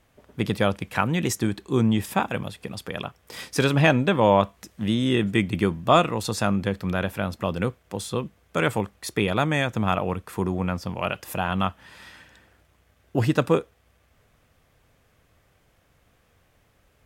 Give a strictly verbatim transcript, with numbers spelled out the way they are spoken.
Vilket gör att vi kan ju lista ut ungefär hur man ska kunna spela. Så det som hände var att vi byggde gubbar och så sen dök de där referensbladen upp och så började folk spela med de här orkfordonen som var rätt fräna. Och hitta på